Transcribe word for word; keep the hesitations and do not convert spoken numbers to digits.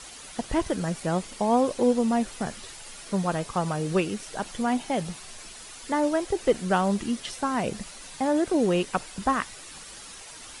I patted myself all over my front, from what I call my waist up to my head, and I went a bit round each side, and a little way up the back.